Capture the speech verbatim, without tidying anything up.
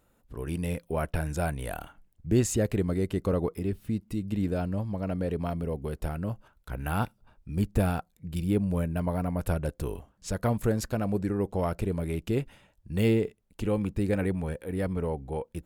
bũrũri-inĩ wa Tanzania. Base ya kĩrĩma gĩkĩ ĩkoragwo ĩrĩ fiti ngiri ithano magana merĩ ma mĩrongo ĩtano kana mita ngiri ĩmwe na magana matandatũ. Circumference kana mũthiũrũrũko wa kĩrĩma gĩkĩ nĩ kilomita igana rĩmwe rĩa mĩrongo